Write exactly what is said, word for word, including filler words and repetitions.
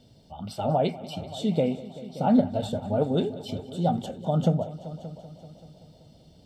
南省委前書記、省人大常委會前主任徐江聰為